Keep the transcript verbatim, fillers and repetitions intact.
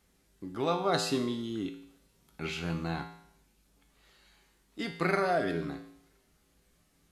Глава семьи – жена. И правильно.